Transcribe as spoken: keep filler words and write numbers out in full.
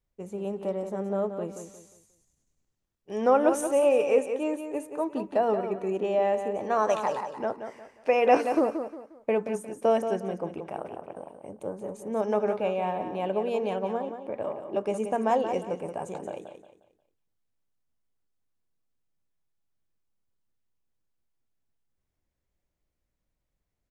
te sigue interesando, pues no lo sé, es que es, es complicado porque te diría así de, no, déjala, ¿no? Pero, pero pues todo esto es muy complicado, la verdad. Entonces, no, no creo que haya ni algo bien ni algo mal, pero lo que sí está mal es lo que está haciendo ella.